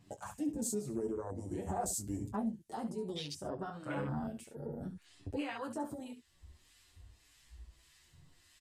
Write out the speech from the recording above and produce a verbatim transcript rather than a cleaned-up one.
I think this is a rated R movie. It has to be. I I do believe so, but I'm not sure. But yeah, I would definitely